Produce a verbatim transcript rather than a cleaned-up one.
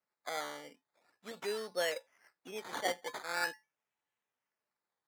Um, you do, but you need to set the time